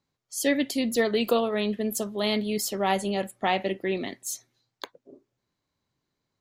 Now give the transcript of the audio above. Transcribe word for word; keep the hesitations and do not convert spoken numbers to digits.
Servitudes are legal arrangements of land use arising out of private agreements.